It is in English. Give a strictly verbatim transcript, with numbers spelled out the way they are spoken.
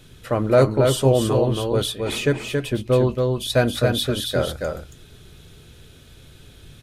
from local, from local sawmills, sawmills was, was shipped, shipped to build, build San Francisco. San Francisco.